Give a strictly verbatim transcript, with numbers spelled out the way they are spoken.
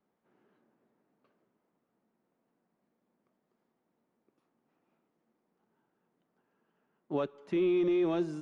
والتين والزيتون